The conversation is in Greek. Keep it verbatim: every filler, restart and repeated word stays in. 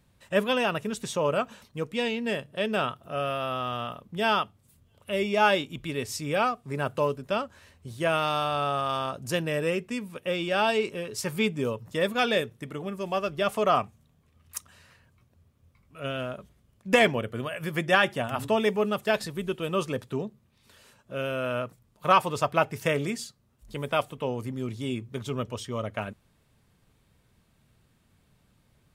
Έβγαλε ανακοίνωση τη Sora, η οποία είναι ένα, α, μια έι άι υπηρεσία, δυνατότητα για generative έι άι σε βίντεο. Και έβγαλε την προηγούμενη εβδομάδα διάφορα ε, demo, ρε παιδί μου, βιντεάκια. Mm. Αυτό λέει μπορεί να φτιάξει βίντεο του ενός λεπτού, ε, γράφοντας απλά τι θέλεις και μετά αυτό το δημιουργεί, δεν ξέρουμε πόση ώρα κάνει.